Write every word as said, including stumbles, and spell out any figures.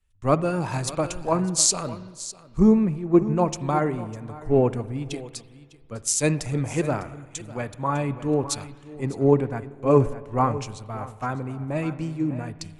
Brother has but one son, whom he would not marry in the court of Egypt, but sent him hither to wed my daughter, in order that both branches of our family may be united.